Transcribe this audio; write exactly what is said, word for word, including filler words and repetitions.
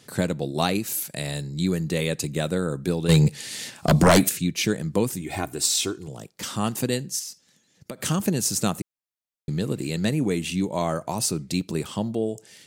incredible life, and you and Dea together are building a bright future, and both of you have this certain like confidence. But confidence is not the humility. In many ways, you are also deeply humble.